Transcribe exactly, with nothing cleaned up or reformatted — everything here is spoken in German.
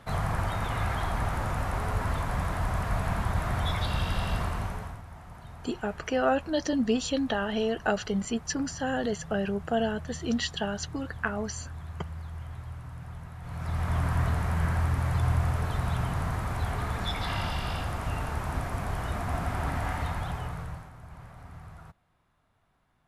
Die Abgeordneten wichen daher auf den Sitzungssaal des Europarates in Straßburg aus.